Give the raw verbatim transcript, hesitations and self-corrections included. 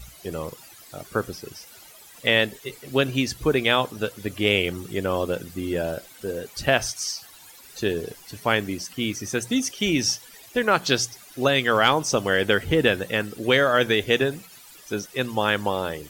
you know, uh, purposes. And it, when he's putting out the, the game, you know, the the uh, the tests to to find these keys, he says these keys, they're not just laying around somewhere; they're hidden. And where are they hidden? He says, in my mind.